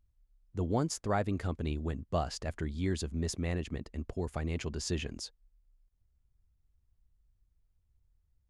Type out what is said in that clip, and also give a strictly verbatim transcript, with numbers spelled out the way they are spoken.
The once thriving company went bust after years of mismanagement and poor financial decisions.